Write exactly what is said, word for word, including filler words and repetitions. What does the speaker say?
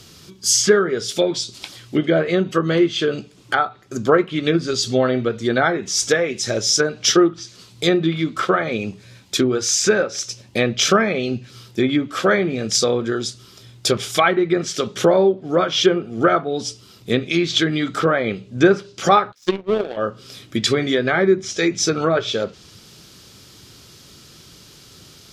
serious, folks. We've got information out, breaking news this morning, but the United States has sent troops into Ukraine to assist and train the Ukrainian soldiers to fight against the pro-Russian rebels in eastern Ukraine. This proxy war between the United States and Russia